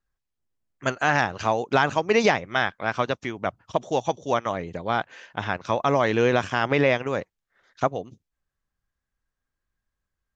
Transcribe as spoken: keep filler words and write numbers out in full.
มันอาหารเขาร้านเขาไม่ได้ใหญ่มากนะเขาจะฟิลแบบครอบครัวครอบครัวหน่อยแต่ว่าอาหารเขาอร่อยเลยราคาไม่แรงด้วยครับผม